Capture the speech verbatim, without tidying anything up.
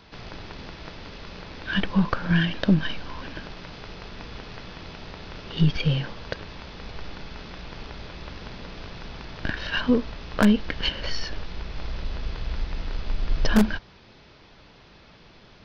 I'd walk around on my own. Easy-heeled. I felt like this. Tongue